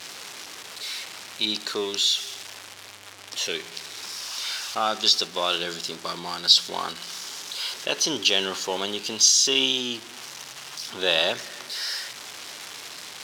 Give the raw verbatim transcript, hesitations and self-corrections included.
equals two. I've just divided everything by minus one. That's in general form, and you can see there